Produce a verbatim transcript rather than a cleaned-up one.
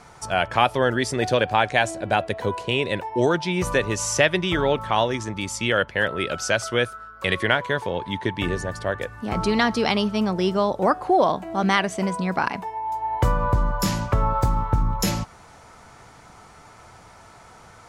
Uh, Cawthorn recently told a podcast about the cocaine and orgies that his seventy-year-old colleagues in D C are apparently obsessed with. And if you're not careful, you could be his next target. Yeah, do not do anything illegal or cool while Madison is nearby.